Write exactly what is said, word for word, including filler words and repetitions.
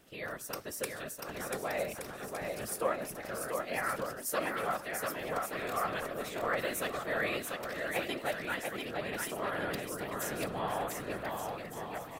here. So this is just another way to store this, like a store. And some of you out there, some of you out there, I'm not really sure. It is like a very, it's like very, I think like nice, I think like a store, and you can see them all, see them all.